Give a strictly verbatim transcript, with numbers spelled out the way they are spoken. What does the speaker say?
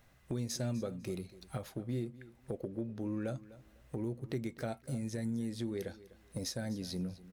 w'ensambagere afubye okugubbulula olw'okutegeka enzannyo eziwera ensangi zino.